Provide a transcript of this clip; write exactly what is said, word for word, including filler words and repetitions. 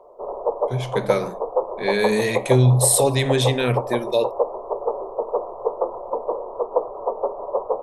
Pois, coitada. É, é que eu só de imaginar ter dado